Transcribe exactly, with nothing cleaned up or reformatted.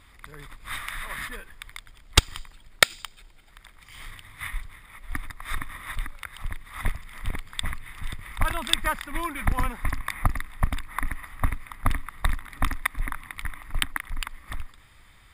There you go. Oh shit. I don't think that's the wounded one.